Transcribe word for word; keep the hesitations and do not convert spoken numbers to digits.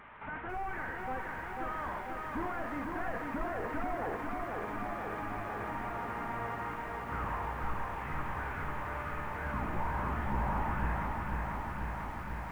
That's an order! But, so, do as he says! Go! Go!